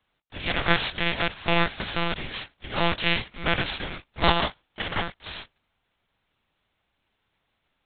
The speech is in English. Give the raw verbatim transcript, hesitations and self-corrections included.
the University had four facilities: theology, medicine, law, and arts.